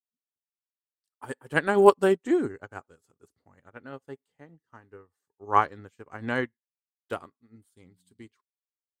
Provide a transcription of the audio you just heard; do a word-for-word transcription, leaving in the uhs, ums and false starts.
I I don't know what they do about this at this point. I don't know if they can kind of right in the ship. I know Dutton seems to be